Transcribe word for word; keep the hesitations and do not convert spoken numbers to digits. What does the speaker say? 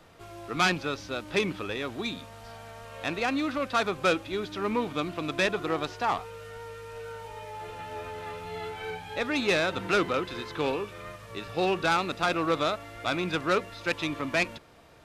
Reminds us uh, painfully of weeds and the unusual type of boat used to remove them from the bed of the River Stour. Every year, the blowboat, as it's called, is hauled down the tidal river by means of rope stretching from bank to